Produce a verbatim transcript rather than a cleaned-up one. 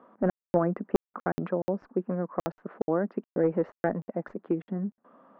Then I'm going to pick, cried Joel, squeaking across the floor to carry his threat into execution.